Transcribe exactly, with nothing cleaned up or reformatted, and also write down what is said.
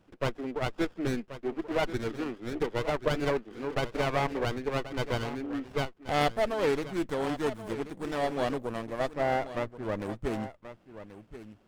patungu assessment yokuti vabvina zvinhu zvinoenda zvakakwanira kuti zvinobatsira vamwe vanenge vasinakana nemisa. Pano here kuitawo njodzi dzekuti kune vamwe vanogona kunge vakarasiwa neupenyu.